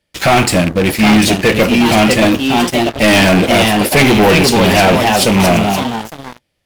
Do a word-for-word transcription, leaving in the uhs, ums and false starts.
content, but if you content, use a pickup of content, content and uh, a fingerboard is going to have some uh,